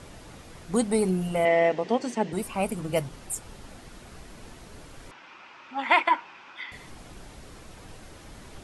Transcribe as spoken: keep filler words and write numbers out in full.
بيض بالبطاطس هتدوقيه في حياتك بجد.